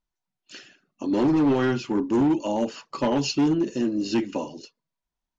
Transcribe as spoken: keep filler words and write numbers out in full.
Among the warriors were Bu, Alf, Karlsson and Sigvald.